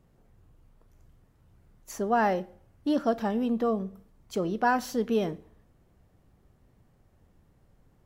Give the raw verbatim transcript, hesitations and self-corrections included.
此外，义和团运动、九一八事变、